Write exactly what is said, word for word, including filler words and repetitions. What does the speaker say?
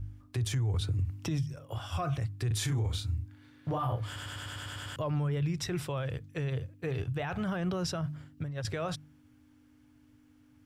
Det er tyve år siden. Det, hold da. Det er tyve år siden. Wow. Og må jeg lige tilføje, øh, øh, verden har ændret sig, men jeg skal også